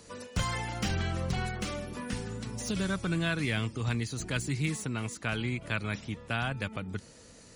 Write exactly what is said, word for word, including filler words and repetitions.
Saudara pendengar yang Tuhan Yesus kasihi, senang sekali karena kita dapat ber